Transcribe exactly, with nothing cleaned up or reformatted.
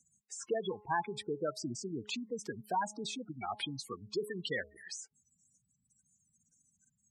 Schedule package pickups and see your cheapest and fastest shipping options from different carriers.